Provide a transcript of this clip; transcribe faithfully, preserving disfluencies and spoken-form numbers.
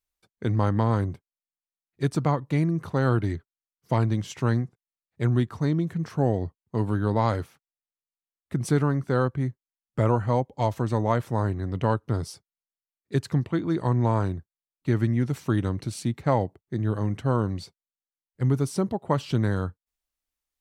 in my mind. It's about gaining clarity, finding strength, and reclaiming control over your life. Considering therapy, BetterHelp offers a lifeline in the darkness. It's completely online, giving you the freedom to seek help in your own terms. And with a simple questionnaire,